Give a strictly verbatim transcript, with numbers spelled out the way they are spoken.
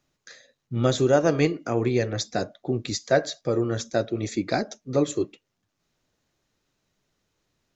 Mesuradament haurien estat conquistats per un estat unificat del sud.